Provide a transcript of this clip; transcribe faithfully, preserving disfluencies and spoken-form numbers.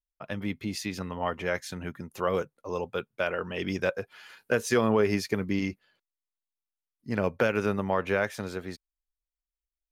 M V P season Lamar Jackson who can throw it a little bit better. Maybe that that's the only way he's going to be, you know, better than Lamar Jackson is if he's